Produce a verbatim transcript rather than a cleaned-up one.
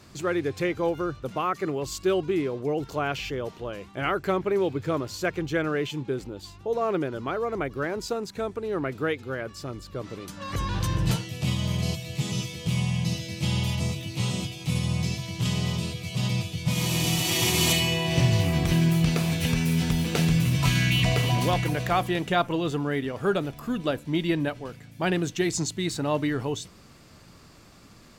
is ready to take over, the Bakken will still be a world-class shale play, and our company will become a second-generation business. Hold on a minute, am I running my grandson's company or my great-grandson's company? Welcome to Coffee and Capitalism Radio, heard on the Crude Life Media Network. My name is Jason Spiess, and I'll be your host.